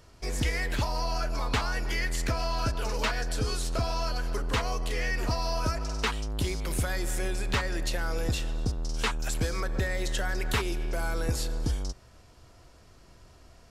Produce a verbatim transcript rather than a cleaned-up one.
It's getting hard, my mind gets scarred, don't know where to start, with broken heart. Keeping faith is a daily challenge. I spend my days trying to keep balance.